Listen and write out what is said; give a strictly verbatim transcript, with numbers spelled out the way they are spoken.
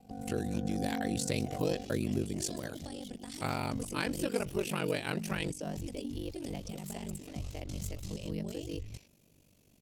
after you do that? Are you staying put? Or are you moving somewhere? Um, I'm still going to push my way. I'm trying.